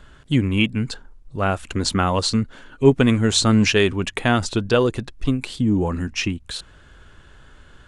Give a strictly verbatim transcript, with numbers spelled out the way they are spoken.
"You needn't," laughed Miss Malison, opening her sunshade which cast a delicate pink hue on her cheeks.